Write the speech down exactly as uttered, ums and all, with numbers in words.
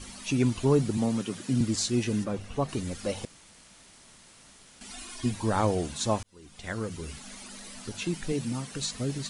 She employed the moment of indecision by plucking at the hair. He growled softly, terribly, but she paid not the slightest